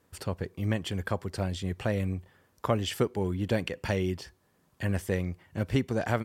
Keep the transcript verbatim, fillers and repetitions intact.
topic. You mentioned a couple of times, you know, playing college football, you don't get paid anything. And people that haven't